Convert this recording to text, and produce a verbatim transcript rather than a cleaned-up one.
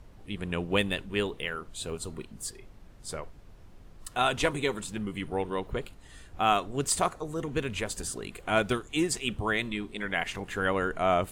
even know when that will air, so it's a wait and see. So, uh, jumping over to the movie world real quick, uh, let's talk a little bit of Justice League. Uh, there is a brand new international trailer uh,